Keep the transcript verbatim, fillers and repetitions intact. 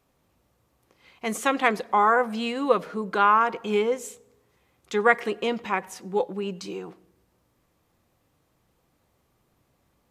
And sometimes our view of who God is directly impacts what we do.